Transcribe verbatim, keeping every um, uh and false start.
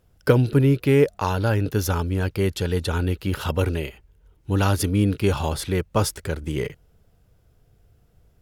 Company کے اعلی انتظامیہ کے چلے جانے کی خبر نے ملازمین کے حوصلے پست کر دیے۔